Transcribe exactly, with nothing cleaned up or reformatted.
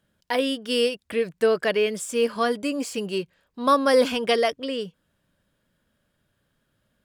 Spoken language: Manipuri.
ꯑꯩꯒꯤ ꯀ꯭ꯔꯤꯞꯇꯣꯀꯔꯔꯦꯟꯁꯤ ꯍꯣꯜꯗꯤꯡꯁꯤꯡꯒꯤ ꯃꯃꯜ ꯍꯦꯟꯒꯠꯂꯛꯂꯤ꯫